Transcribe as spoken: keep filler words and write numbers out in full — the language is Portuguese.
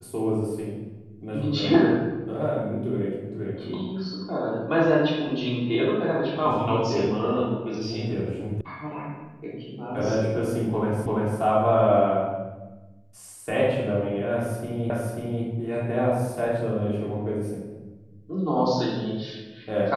pessoas assim na, na... Mentira. Ah, muito grande, muito grande. Que isso, cara? Mas era tipo um dia inteiro ou era tipo ah, um Dia final de inteiro, semana, alguma coisa dia assim? inteiro, dia inteiro. Caraca, que Era massa. tipo assim, come... começava sete da manhã, assim, assim, e até às sete da noite, alguma coisa assim. Nossa, gente. É.